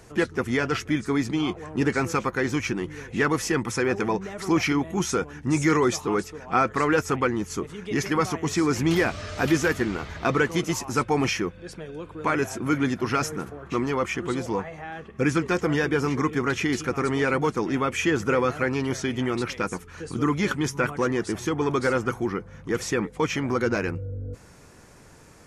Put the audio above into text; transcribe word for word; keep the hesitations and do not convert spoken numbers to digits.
аспектов яда шпильковой змеи не до конца пока изучены. Я бы всем посоветовал в случае укуса не геройствовать, а отправляться в больницу. Если вас укусила змея, обязательно обратитесь за помощью. Палец выглядит ужасно, но мне вообще повезло. Результатом я обязан группе врачей, с которыми я работал, и вообще здравоохранению Соединенных Штатов. В других местах планеты все было бы гораздо хуже. Я всем очень благодарен.